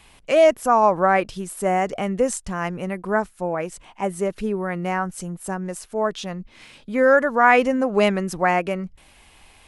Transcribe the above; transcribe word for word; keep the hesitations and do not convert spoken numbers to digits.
"It's all right," he said, and this time in a gruff voice, as if he were announcing some misfortune. "You're to ride in the women's wagon."